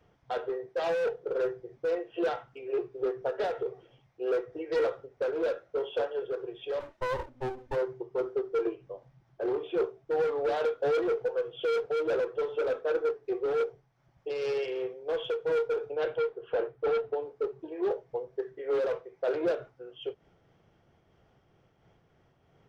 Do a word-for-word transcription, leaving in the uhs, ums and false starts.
atentado, resistencia y desacato. Le pide a la Fiscalía dos años de prisión por un supuesto delito. El juicio tuvo lugar hoy, o comenzó hoy a las dos de la tarde, quedó, eh, no se puede terminar porque faltó un testigo, un testigo de la Fiscalía. Su